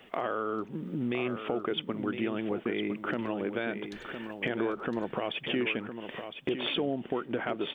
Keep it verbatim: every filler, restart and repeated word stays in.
our main our focus when we're dealing with a criminal event and or a criminal prosecution. It's so important to have the